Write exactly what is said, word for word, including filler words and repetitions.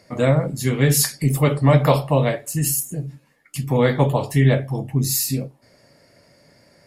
du risque étroitement corporatiste qui pourrait comporter la proposition.